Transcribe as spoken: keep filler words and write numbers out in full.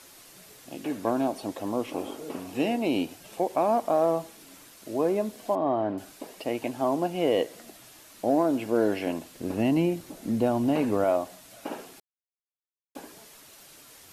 I do burn out some commercials. Vinny, for uh-oh. William Fun taking home a hit. Orange version. Vinny Del Negro.